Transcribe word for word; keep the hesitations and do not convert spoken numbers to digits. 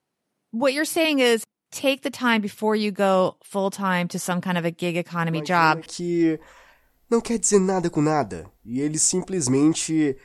What you're saying is take the time before you go full-time to some kind of a gig economy job. Que não quer dizer nada com nada. E ele simplesmente